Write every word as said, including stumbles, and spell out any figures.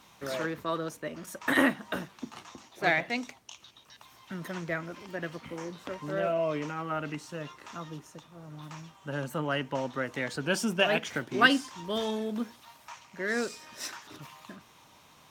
Right. Sorry with all those things. Sorry, okay. I think I'm coming down with a bit of a cold. So no, you're not allowed to be sick. I'll be sick if I want to. There's the light bulb right there. So this is the light, extra piece. Light bulb. Groot.